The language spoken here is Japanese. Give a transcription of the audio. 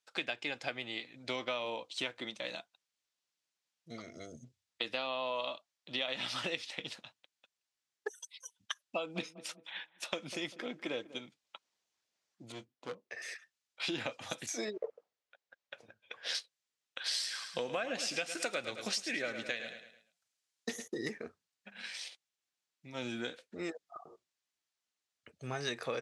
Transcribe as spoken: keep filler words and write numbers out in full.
服だけのために動画を開くみたいな。うんうん。枝に謝れみたいな。さんねん、さんねんかんくらいやってんの。ずっと。やばい。お前ら知らせとか残してるやんみたいな。マジで。いやマジでかわい